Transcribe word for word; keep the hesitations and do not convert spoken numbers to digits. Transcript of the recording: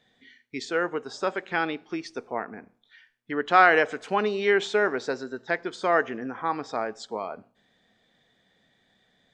He served with the Suffolk County Police Department. He retired after twenty years service as a detective sergeant in the homicide squad.